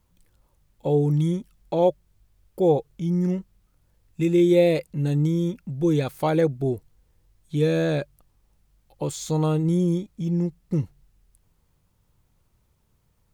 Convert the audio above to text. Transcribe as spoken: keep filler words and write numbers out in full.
Ouni, oko, inyu, leleyɛ, nani, boyi, afale, bo, yɛ, osonani, inuku.